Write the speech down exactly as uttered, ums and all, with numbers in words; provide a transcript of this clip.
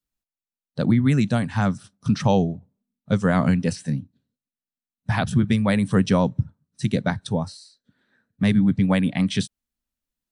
that we really don't have control over our own destiny. Perhaps we've been waiting for a job to get back to us. Maybe we've been waiting anxious